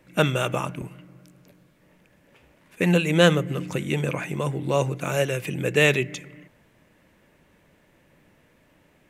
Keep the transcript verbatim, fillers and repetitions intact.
أما بعد، فإن الإمام ابن القيم رحمه الله تعالى في المدارج